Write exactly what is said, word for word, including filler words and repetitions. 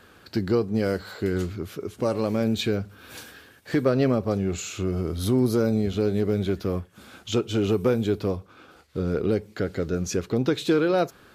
tygodniach w, w parlamencie. Chyba nie ma pan już złudzeń, że nie będzie to, że, że, że będzie to lekka kadencja w kontekście relacji.